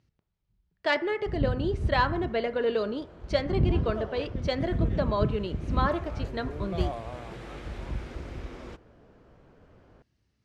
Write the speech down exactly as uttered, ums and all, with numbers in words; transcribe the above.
కర్ణాటకలోని శ్రావణబెళగొళలోని చంద్రగిరి కొండపై చంద్రగుప్త మౌర్యుని స్మారక చిహ్నం ఉంది.